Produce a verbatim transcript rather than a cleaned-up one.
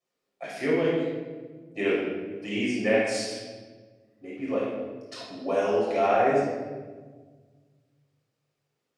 I feel like, you know, these next maybe, like, twelve guys